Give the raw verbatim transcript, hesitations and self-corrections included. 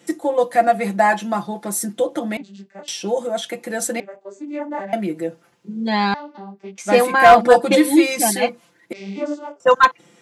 Se colocar, na verdade, uma roupa assim totalmente de cachorro, eu acho que a criança nem vai conseguir andar, né, amiga? Não. Vai ficar uma, um pouco pelúcia, difícil. Né? Ser uma